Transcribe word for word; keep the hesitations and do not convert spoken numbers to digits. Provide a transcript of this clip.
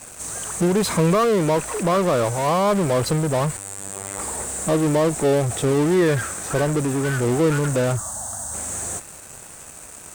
물이 상당히 막, 맑아요. 아주 맑습니다. 아주 맑고 저 위에 사람들이 지금 놀고 있는데